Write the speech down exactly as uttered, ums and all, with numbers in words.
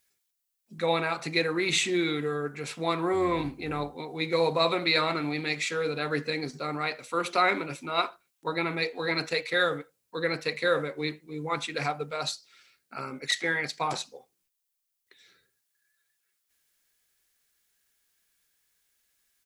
going out to get a reshoot or just one room, you know, we go above and beyond and we make sure that everything is done right the first time. And if not, we're going to make, we're going to take care of it. We're going to take care of it. We, we want you to have the best um, experience possible.